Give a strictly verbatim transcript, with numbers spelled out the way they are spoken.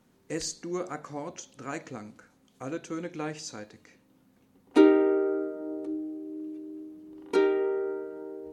Es-Dur-Akkord-Dreiklang, alle Töne gleichzeitig.